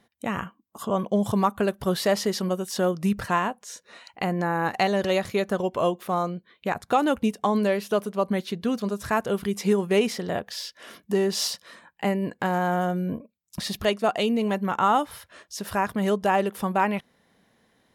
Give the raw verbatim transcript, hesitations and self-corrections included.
ja, gewoon ongemakkelijk proces is, omdat het zo diep gaat. En uh, Ellen reageert daarop ook van, ja, het kan ook niet anders dat het wat met je doet, want het gaat over iets heel wezenlijks. Dus, en um, ze spreekt wel één ding met me af. Ze vraagt me heel duidelijk van wanneer